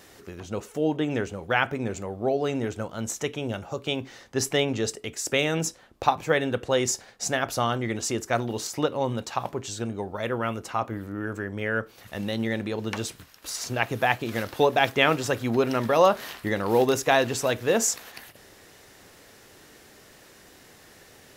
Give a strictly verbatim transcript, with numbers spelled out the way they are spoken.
There's no folding, there's no wrapping, there's no rolling, there's no unsticking, unhooking. This thing just expands, pops right into place, snaps on. You're gonna see it's got a little slit on the top, which is gonna go right around the top of your rear view mirror. And then you're gonna be able to just snack it back. You're gonna pull it back down just like you would an umbrella. You're gonna roll this guy just like this.